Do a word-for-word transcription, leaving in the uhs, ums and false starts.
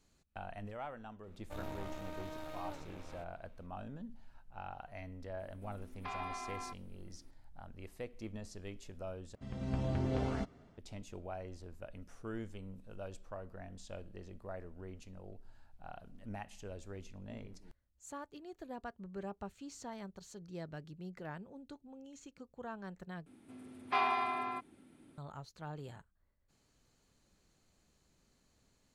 Uh, and there are a number of different regional visa classes uh, at the moment, uh, and, uh, and one of the things I'm assessing is um, the effectiveness of each of those potential ways of uh, improving those programs so that there's a greater regional uh, match to those regional needs. Saat ini terdapat beberapa visa yang tersedia bagi migran untuk mengisi kekurangan tenaga Australia.